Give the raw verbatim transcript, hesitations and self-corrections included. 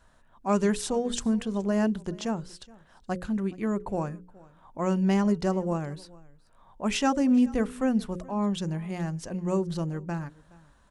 Are there souls to enter the land of the just, like unto Iroquois, or unmanly Delawares? Or shall they meet their friends with arms in their hands and robes on their back?